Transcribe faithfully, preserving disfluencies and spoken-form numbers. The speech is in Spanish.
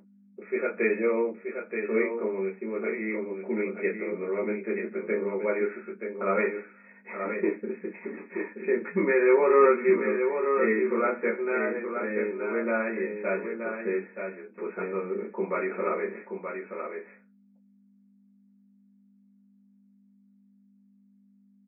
Fíjate, yo fíjate, soy, yo, como decimos aquí, un culo inquieto. Normalmente siempre tengo varios a la vez. A la vez. Siempre me devoro los libros, me devoro los eh, libros. Suelo alternar eh, entre eh, novela y ensayo, novela entonces, y ensayo. Entonces, pues ando con varios a la vez, con varios a la vez.